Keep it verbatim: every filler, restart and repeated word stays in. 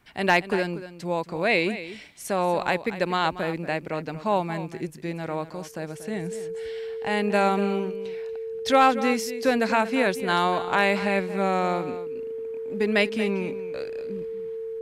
And I couldn't walk away, so I picked them up and I brought them home, and it's been a roller coaster ever since. And um, throughout these two and a half years now, I have uh, been making uh,